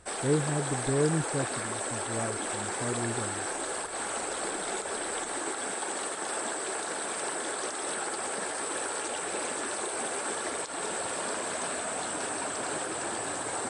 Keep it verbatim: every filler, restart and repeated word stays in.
They had the bare necessities of life in hardly days.